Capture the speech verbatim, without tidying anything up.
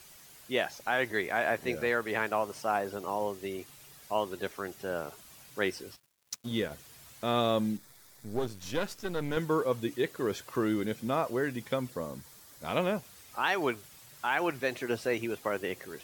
Yes, I agree. I, I think yeah. they are behind all the size and all of the all of the different uh, races. Yeah. Um, was Justin a member of the Icarus crew, and if not, where did he come from? I don't know. I would I would venture to say he was part of the Icarus